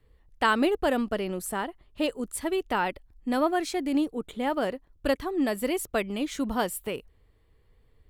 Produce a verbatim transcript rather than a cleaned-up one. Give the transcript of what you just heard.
तामीळ परंपरेनुसार, हे उत्सवी ताट नववर्ष दिनी उठल्यावर प्रथम नजरेस पडणे शुभ असते.